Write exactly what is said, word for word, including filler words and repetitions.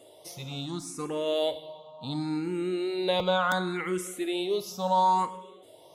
يسرا إن مع العسر يسرا